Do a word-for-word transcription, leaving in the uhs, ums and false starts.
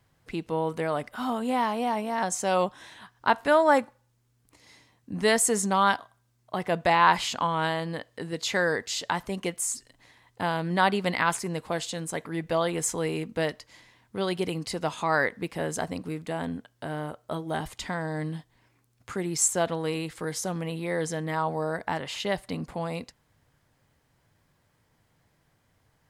people, they're like, oh yeah, yeah, yeah. So I feel like this is not like a bash on the church. I think it's um, not even asking the questions like rebelliously, but really getting to the heart, because I think we've done a, a left turn pretty subtly for so many years, and now we're at a shifting point.